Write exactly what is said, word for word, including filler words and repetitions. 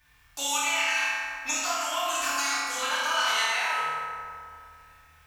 กูเนี่ยนะมึงต้องรู้ว่ามึงทำงานกับกูมาตั้งเท่าไหร่แล้ว